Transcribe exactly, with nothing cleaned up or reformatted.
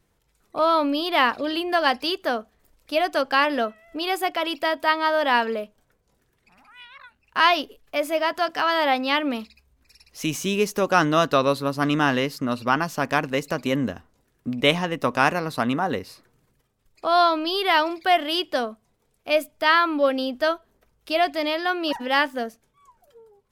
Oh, mira, un lindo gatito. Quiero tocarlo. Mira esa carita tan adorable. ¡Ay! Ese gato acaba de arañarme. Si sigues tocando a todos los animales, nos van a sacar de esta tienda. Deja de tocar a los animales. Oh, mira, un perrito. Es tan bonito. Quiero tenerlo en mis brazos.